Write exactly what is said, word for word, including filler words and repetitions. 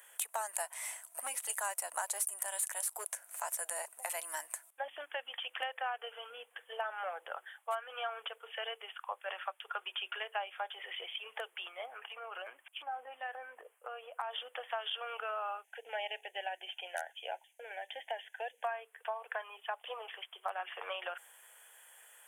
participantă. Cum explicați acest interes crescut față de eveniment? Mersul pe bicicletă a devenit la modă. Oamenii au început să redescopere faptul că bicicleta îi face să se simtă bine, în primul rând, și în al doilea rând îi ajută să ajungă cât mai repede la destinație. În acesta, Skirt Bike va organiza primul festival al femeilor.